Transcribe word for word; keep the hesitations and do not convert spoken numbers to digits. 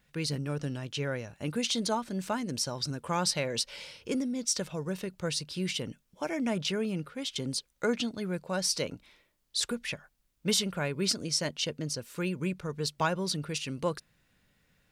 in northern Nigeria, and Christians often find themselves in the crosshairs. In the midst of horrific persecution, what are Nigerian Christians urgently requesting? Scripture. Mission Cry recently sent shipments of free, repurposed Bibles and Christian books